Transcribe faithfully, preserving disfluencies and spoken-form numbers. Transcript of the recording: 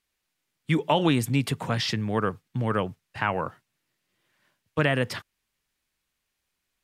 You always need to question mortal, mortal power. But at a time